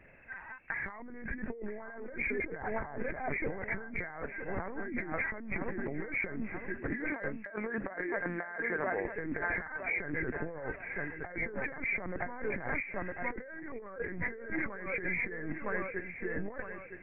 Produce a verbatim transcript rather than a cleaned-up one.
How many people want to listen to that podcast? Well, it turns out probably tons of people listen. But you have everybody imaginable in the tax-centered world as your guest on the podcast. There you were in June twenty sixteen.